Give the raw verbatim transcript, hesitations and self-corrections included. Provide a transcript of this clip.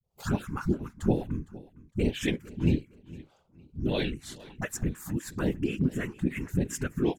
Krach machen und toben, er schimpft nie. Neulich, als ein Fußball gegen sein Küchenfenster flog,